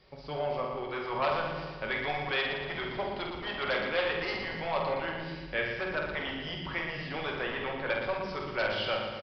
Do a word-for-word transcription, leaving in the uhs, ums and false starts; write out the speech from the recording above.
Orange pour des orages, avec donc, vous l'avez compris, de fortes pluies, de la grêle et du vent attendu cet après-midi. Prévision détaillée donc à la fin de ce flash.